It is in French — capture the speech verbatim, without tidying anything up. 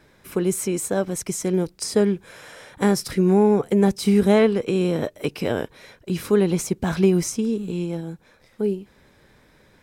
Il faut laisser ça parce que c'est notre seul instrument naturel et, et qu'il faut le laisser parler aussi. Et, euh, oui.